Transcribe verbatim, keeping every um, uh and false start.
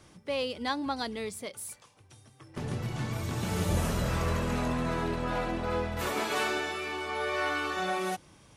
pay ng mga nurses.